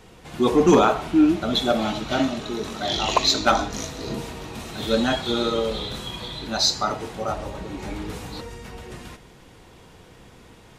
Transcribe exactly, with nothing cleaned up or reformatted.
dua puluh dua hmm. kami sudah mengajukan untuk tryout sedang. Ajuannya ke Dinas Parpurpora Kabupaten Tanjung.